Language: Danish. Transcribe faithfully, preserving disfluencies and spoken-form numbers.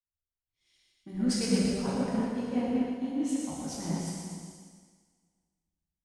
Men husk, at det ikke er en eneste forholdsmasse.